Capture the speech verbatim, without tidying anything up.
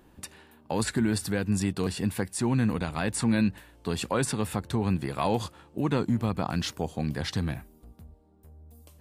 Ausgelöst werden sie durch Infektionen oder Reizungen, durch äußere Faktoren wie Rauch oder Überbeanspruchung der Stimme.